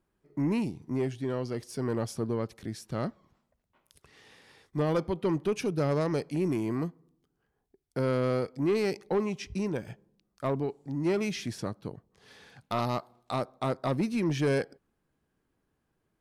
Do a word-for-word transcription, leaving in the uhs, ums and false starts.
my nie vždy naozaj chceme nasledovať Krista. No ale potom to, čo dávame iným, e, nie je o nič iné. Alebo nelíši sa to. A, a, a, a vidím, že